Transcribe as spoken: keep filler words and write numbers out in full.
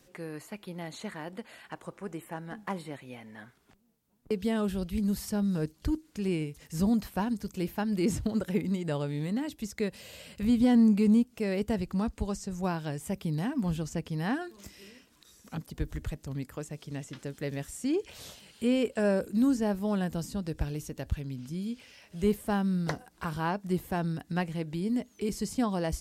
Sakina Cherad à propos des femmes algériennes. Eh bien, aujourd'hui, nous sommes toutes les ondes femmes, toutes les femmes des ondes réunies dans Remue Ménage, puisque Viviane Guenic est avec moi pour recevoir Sakina. Bonjour Sakina. Un petit peu plus près de ton micro, Sakina, s'il te plaît, merci. Et euh, nous avons l'intention de parler cet après-midi des femmes arabes, des femmes maghrébines, et ceci en relation